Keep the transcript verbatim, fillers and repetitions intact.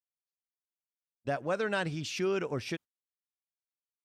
that whether or not he should or should